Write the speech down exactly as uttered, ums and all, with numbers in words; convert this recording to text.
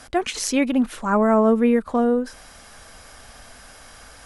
Don't you see you're getting flour all over your clothes?